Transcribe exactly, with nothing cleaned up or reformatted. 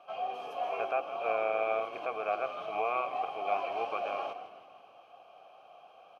Tetap eh, kita berharap semua berpegang teguh pada